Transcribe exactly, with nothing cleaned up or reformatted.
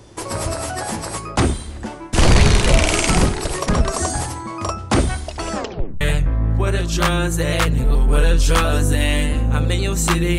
Where the drugs at, nigga? Where the drugs at? I'm in your city.